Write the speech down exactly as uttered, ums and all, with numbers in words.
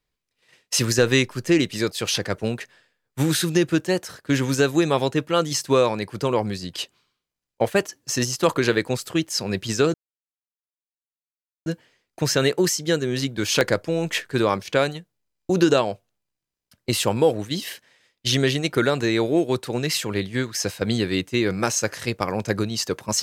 Si vous avez écouté l'épisode sur Chaka Ponk, vous vous souvenez peut-être que je vous avouais m'inventer plein d'histoires en écoutant leur musique. En fait, ces histoires que j'avais construites en épisode concernaient aussi bien des musiques de Chaka Ponk que de Rammstein ou de Daran. Et sur Mort ou Vif, j'imaginais que l'un des héros retournait sur les lieux où sa famille avait été massacrée par l'antagoniste principal